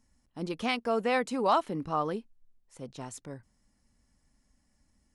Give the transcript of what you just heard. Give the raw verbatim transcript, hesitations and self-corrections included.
"And you can't go there too often, Polly," said Jasper.